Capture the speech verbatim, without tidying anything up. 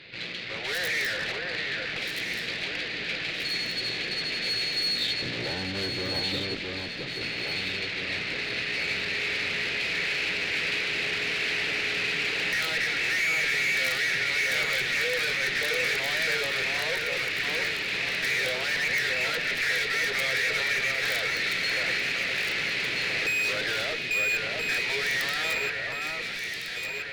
But we're here, we're here, we're here. Long way down, long way down, something, long way down, something. Yeah, I can see that the uh, reason we have a drill is because we landed on the smoke, on the smoke. The uh, landing gear time is going to be about eight ninety seconds. Roger out, roger out. And moving around.